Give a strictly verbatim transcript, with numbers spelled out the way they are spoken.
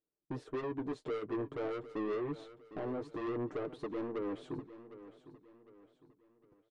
This will be disturbing to our theories, unless the wind drops again very soon.